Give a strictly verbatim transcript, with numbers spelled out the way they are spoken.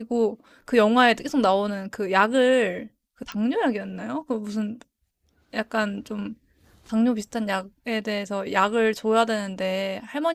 그리고 그 영화에 계속 나오는 그 약을 그 당뇨약이었나요? 그 무슨 약간 좀 당뇨 비슷한 약에 대해서 약을 줘야 되는데 할머니